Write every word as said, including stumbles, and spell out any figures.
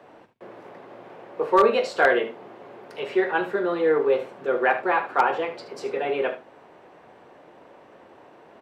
Before we get started, if you're unfamiliar with the RepRap project, it's a good idea to